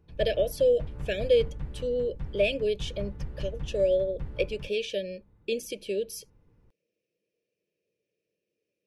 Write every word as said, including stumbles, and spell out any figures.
But I also founded two language and cultural education institutes.